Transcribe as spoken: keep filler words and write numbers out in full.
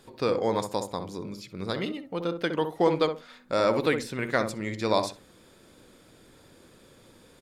Он остался там ну, типа, на замене, вот этот игрок Honda. В итоге с американцем у них дела